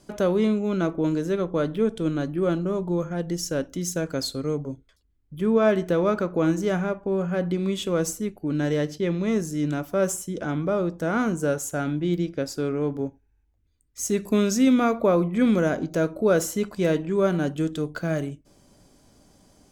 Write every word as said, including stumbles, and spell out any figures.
hata wingu na kuongezeka kwa joto na jua ndogo hadi saa tisa kasorobo. Jua litawaka kuanzia hapo hadi mwisho wa siku na liachie mwezi nafasi ambao utaanza saa mbili kasorobo. Siku nzima kwa ujumla itakuwa siku ya jua na joto kali.